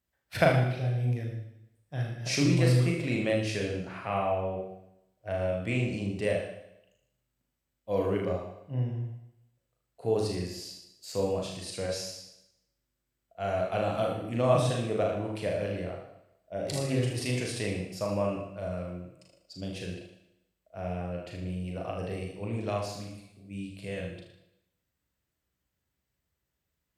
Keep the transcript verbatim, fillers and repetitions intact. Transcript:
family planning and and Should and we just money. quickly mention how uh, being in debt or riba Mm, causes so much distress? Uh, and I, I, you know, I was mm. telling you about Rukia earlier. Uh, it's, Oh yeah. int- it's interesting. Someone um, mentioned uh, to me the other day, only last week weekend,